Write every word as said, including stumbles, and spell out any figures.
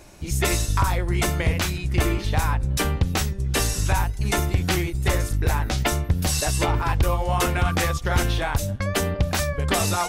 He says, I read meditation. That is the greatest plan. That's why I don't want no distraction. Because I